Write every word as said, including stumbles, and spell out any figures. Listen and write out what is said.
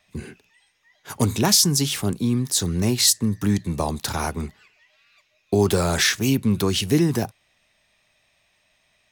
und lassen sich von ihm zum nächsten Blütenbaum tragen oder schweben durch wilde